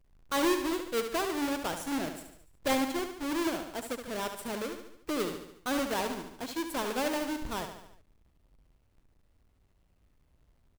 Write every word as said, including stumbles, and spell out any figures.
आणि हे एका महिन्यापासूनच त्यांचे पूर्ण असे खराब झाले ते आणि गाडी अशी चालवायलाही फार.